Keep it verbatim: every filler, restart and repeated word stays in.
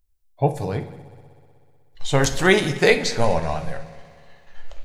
Hopefully. So there's three things going on there.